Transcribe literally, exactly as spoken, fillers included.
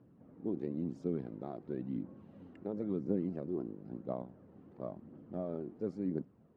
目前引起社会很大的对立，那这个真的影响度很很高啊。那这是一个